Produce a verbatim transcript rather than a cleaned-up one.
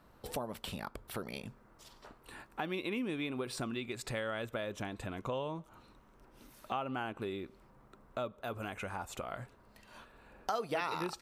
form of camp for me. I mean, any movie in which somebody gets terrorized by a giant tentacle, automatically up, up an extra half star. Oh, yeah. Like, it, just,